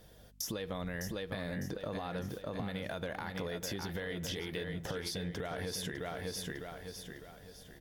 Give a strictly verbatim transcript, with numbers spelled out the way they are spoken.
slave owner, slave owner and slave a lot of a lot many other accolades. He was a very jaded person throughout history. Throughout history. Throughout history.